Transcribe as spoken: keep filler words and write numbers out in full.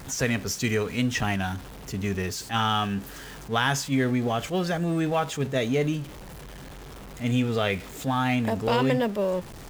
setting up a studio in China to do this. Um, last year we watched, what was that movie we watched with that Yeti? And he was like flying and glowing. Abominable.